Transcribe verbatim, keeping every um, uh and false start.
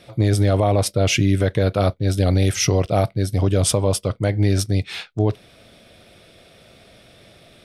átnézni a választási íveket, átnézni a névsort, átnézni, hogyan szavaztak, megnézni. Volt